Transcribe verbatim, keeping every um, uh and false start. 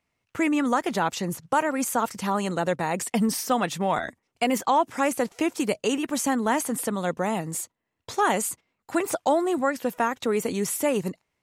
premium luggage options, buttery soft Italian leather bags, and so much more. And is all priced at fifty to eighty percent less than similar brands. Plus, Quince only works with factories that use safe and